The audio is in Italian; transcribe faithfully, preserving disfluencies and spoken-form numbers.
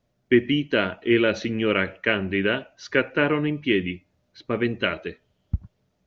Pepita e la signora Candida scattarono in piedi, spaventate.